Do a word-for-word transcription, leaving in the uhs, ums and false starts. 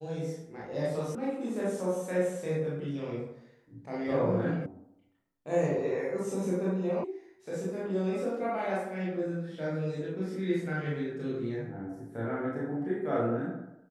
Mas é só, como é que diz é só sessenta bilhões, tá ligado? Então, né? É, é sessenta bilhões, sessenta bilhões, se eu trabalhasse para a empresa dos Estados Unidos, eu conseguiria isso na minha vida todinha. Ah, sinceramente é complicado, né?